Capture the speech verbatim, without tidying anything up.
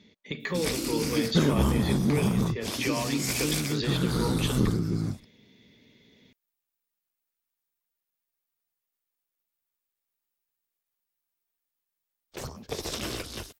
It calls a Broadway-inspired music brilliant, yet jarring juxtaposition of raunchiness.